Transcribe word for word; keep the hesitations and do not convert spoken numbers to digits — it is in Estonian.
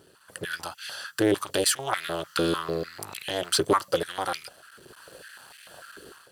nii-öelda tegelikult ei suurenenud eelmise kvartaliga võrreldes.